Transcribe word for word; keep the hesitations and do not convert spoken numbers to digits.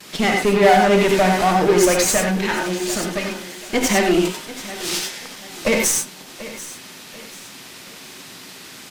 can't figure out how to get back on. It weighs like seven pounds or something. It's heavy. It's, it's,